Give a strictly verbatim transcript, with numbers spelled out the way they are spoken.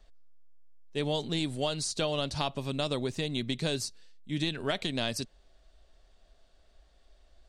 They won't leave one stone on top of another within you because you didn't recognize it.